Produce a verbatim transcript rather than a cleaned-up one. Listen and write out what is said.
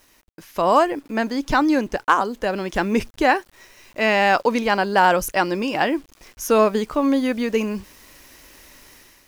för, men vi kan ju inte allt, även om vi kan mycket, eh, och vill gärna lära oss ännu mer. Så vi kommer ju bjuda in